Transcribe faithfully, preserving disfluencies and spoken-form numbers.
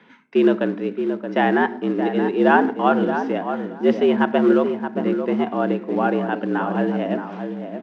तीनों country, China, Iran और Russia. जैसे यहाँ पे हम लोग देखते हैं और एक वार यहाँ पे नावल है